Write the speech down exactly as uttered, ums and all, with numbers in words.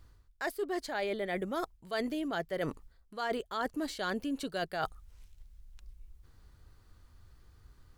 అశుభఛాయల నడుమ వందేమాతరం, వారి ఆత్మ శాంతించుగాక!